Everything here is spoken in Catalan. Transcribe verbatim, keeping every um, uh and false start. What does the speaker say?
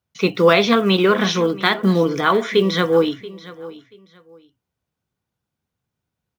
Constitueix el millor resultat moldau fins avui.